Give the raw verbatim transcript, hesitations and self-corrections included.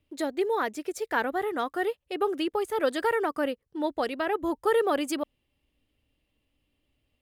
ଯଦି ମୁଁ ଆଜି କିଛି କାରବାର ନକରେ ଏବଂ ଦି' ପଇସା ରୋଜଗାର ନକରେ, ମୋ ପରିବାର ଭୋକରେ ମରିଯିବ।